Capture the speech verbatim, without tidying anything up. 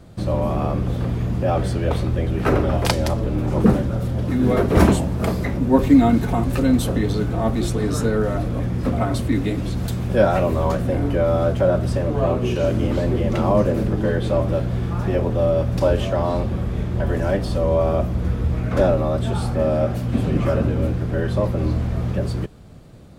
So um, yeah, obviously we have some things we can uh, clean up and go from there. You uh, just working on confidence, because it obviously is there uh, the past few games. Yeah, I don't know. I think uh, I try to have the same approach uh, game in, game out, and prepare yourself to be able to play strong every night. So uh, yeah, I don't know. That's just, uh, just what you try to do and prepare yourself and get some.